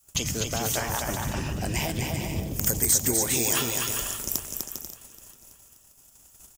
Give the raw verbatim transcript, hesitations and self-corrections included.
is about to happen, and head for this door here.